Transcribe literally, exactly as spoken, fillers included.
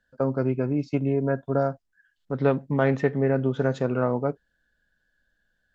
हूँ कभी कभी, इसीलिए मैं थोड़ा मतलब माइंडसेट मेरा दूसरा चल रहा होगा।